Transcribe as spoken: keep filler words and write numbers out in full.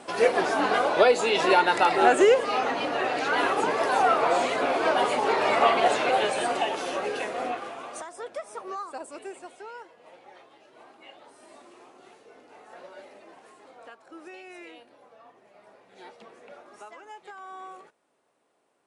Oui, j'ai en attendant. Vas-y. Ça a sauté sur moi. Ça a sauté sur toi. T'as trouvé. Bravo Nathan.